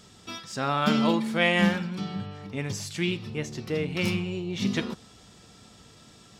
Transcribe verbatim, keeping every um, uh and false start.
Saw an old friend in a street yesterday. She took